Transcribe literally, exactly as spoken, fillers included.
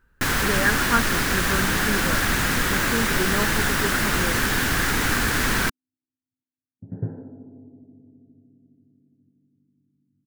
The unconscious reverted fever. There seemed to be no hope of recovery.